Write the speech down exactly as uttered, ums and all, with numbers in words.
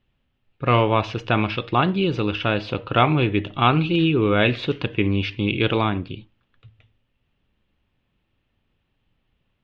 Правова система Шотландії залишається окремою від Англії, Уельсу та Північної Ірландії.